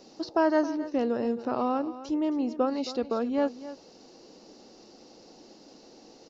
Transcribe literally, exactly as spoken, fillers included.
درست بعد از این فعل و انفعال، تیم میزبان اشتباهی از